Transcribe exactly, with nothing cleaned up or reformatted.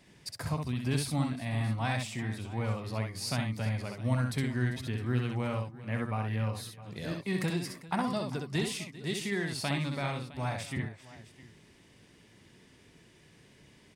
a couple of this one and last year's as well. It was like the same thing. It's like one or two groups did really well, and everybody else. Yeah. Because it, I don't know. The, this this year is the same about as last year.